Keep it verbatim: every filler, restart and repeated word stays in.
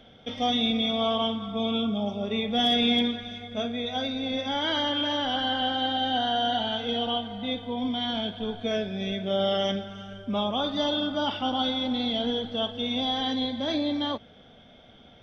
ورب المغربين فبأي آلاء ربكما تكذبان مرج البحرين يلتقيان بينهما